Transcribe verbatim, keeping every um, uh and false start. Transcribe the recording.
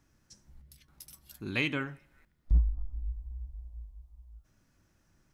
Later.